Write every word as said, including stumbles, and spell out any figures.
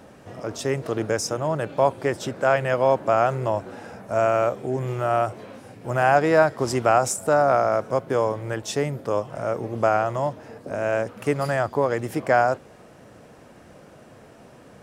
Al centro di Bessanone poche città in Europa hanno uh, un, uh, un'area così vasta uh, proprio nel centro uh, urbano uh, che non è ancora edificata.